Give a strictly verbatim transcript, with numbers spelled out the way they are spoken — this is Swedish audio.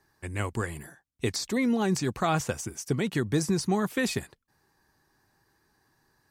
A no-brainer. It streamlines your processes to make your business more efficient.